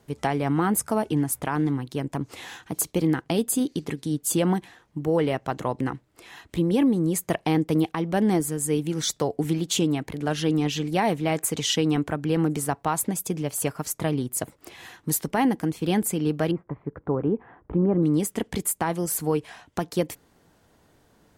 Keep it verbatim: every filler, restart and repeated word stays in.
Виталия Манского иностранным агентом. А теперь на эти и другие темы более подробно. Премьер-министр Энтони Альбанезе заявил, что увеличение предложения жилья является решением проблемы безопасности для всех австралийцев. Выступая на конференции лейбористов Виктории, премьер-министр представил свой пакет